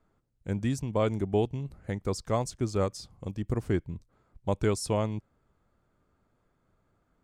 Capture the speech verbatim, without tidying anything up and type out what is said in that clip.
In diesen beiden Geboten hängt das ganze Gesetz und die Propheten. Matthäus zwei.